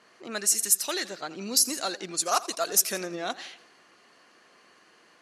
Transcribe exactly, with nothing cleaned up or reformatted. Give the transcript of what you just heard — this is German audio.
Ich meine, das ist das Tolle daran. Ich muss, nicht alle, ich muss überhaupt nicht alles können, ja.